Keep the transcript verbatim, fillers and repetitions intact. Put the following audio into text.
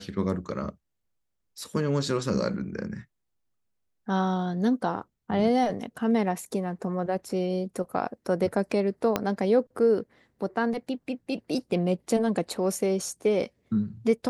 広がるから、そこに面白さがあるんだよね。ああ、なんか、あうん。れだよね。カメラ好きな友達とかと出かけると、なんかよくボタンでピッピッピッピッってめっちゃなんか調整して、うん。で、撮